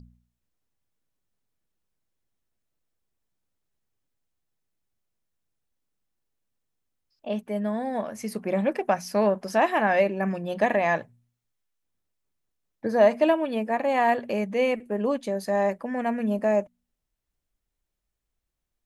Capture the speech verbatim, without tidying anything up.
Este, no, si supieras lo que pasó, tú sabes, Anabel, la muñeca real. Tú sabes que la muñeca real es de peluche, o sea, es como una muñeca de...